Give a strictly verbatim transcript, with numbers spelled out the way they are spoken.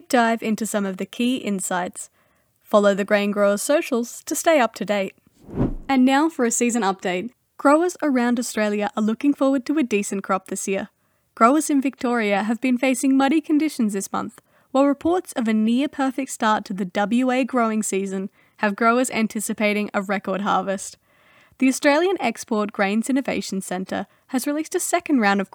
dive into some of the key insights. Follow the Grain Growers socials to stay up to date. And now for a season update. Growers around Australia are looking forward to a decent crop this year. Growers in Victoria have been facing muddy conditions this month, while reports of a near-perfect start to the W A growing season have growers anticipating a record harvest. The Australian Export Grains Innovation Centre has released a second round of